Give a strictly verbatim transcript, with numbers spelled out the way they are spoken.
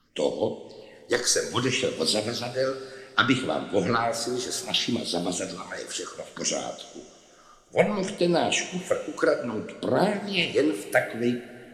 toho, jak jsem odešel od zavazadel, abych vám ohlásil, že s našima zavazadlama je všechno v pořádku. On mohl ten náš kufr ukradnout právě jen v takovej